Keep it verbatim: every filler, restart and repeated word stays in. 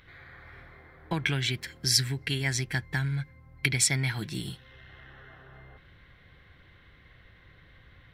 Odložit zvuky jazyka tam, kde se nehodí.